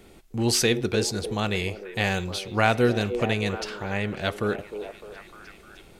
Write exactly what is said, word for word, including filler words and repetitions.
will save the business money. And rather than putting in time, effort,